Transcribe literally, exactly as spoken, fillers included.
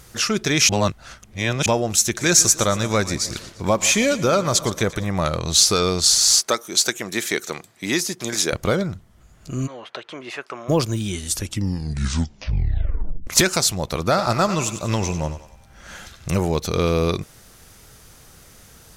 Большой трещина была и на лобовом стекле со стороны водителя. Вообще, да, насколько я понимаю, с, с, так, с таким дефектом ездить нельзя, правильно? Ну, с таким дефектом можно ездить, с таким дефектом. Техосмотр, да? А нам нужен, нужен он. Вот.